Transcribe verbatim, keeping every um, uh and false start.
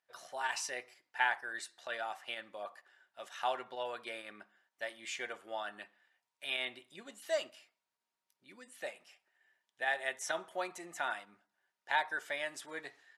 classic Packers playoff handbook of how to blow a game that you should have won. And you would think, you would think that at some point in time, Packer fans would